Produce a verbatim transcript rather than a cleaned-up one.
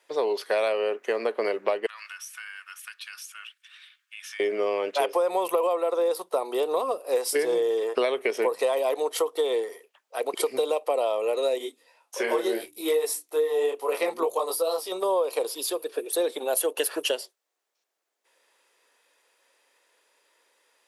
Vamos a buscar a ver qué onda con el background de este, de este Chester. Y sí, no, Ahí podemos luego hablar de eso también, ¿no? Este, sí, claro que sí. Porque hay, hay mucho que, hay mucho tela para hablar de ahí. Sí, Oye, sí. y este, por ejemplo, cuando estás haciendo ejercicio, que te gusta el gimnasio, ¿qué escuchas?